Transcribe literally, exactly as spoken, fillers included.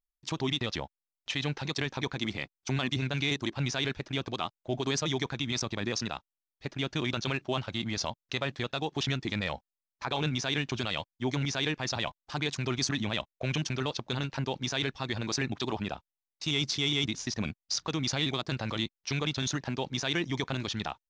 초 도입이 되었죠. 최종 타격지를 타격하기 위해 종말 비행 단계에 돌입한 미사일을 패트리어트보다 고고도에서 요격하기 위해서 개발되었습니다. 패트리어트의 단점을 보완하기 위해서 개발되었다고 보시면 되겠네요. 다가오는 미사일을 조준하여 요격 미사일을 발사하여 파괴 충돌 기술을 이용하여 공중 충돌로 접근하는 탄도 미사일을 파괴하는 것을 목적으로 합니다. 티에이치에이에이디 시스템은 스커드 미사일과 같은 단거리, 중거리 전술 탄도 미사일을 요격하는 것입니다.